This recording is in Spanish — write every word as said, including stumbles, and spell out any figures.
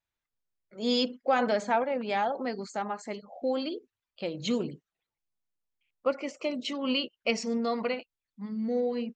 Y cuando es abreviado, me gusta más el Juli que el Juli, porque es que el Juli es un nombre muy